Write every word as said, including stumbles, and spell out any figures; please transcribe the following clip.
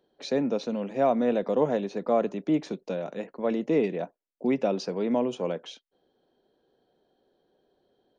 enda sõnul hea meelega rohelise kaardi piiksutaja ehk valideerija, kui tal see võimalus oleks.